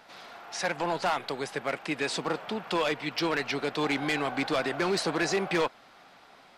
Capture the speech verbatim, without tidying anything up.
Servono tanto queste partite, soprattutto ai più giovani giocatori meno abituati. Abbiamo visto per esempio